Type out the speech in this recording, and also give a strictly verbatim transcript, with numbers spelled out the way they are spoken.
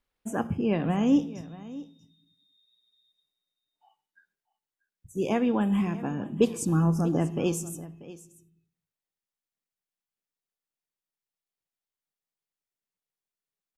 It's up here, right? See, everyone have uh, big smiles on their faces.